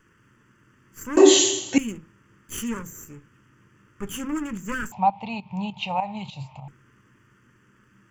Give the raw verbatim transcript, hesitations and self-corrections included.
Слышь ты, Челси, почему нельзя смотреть «Не человечество»?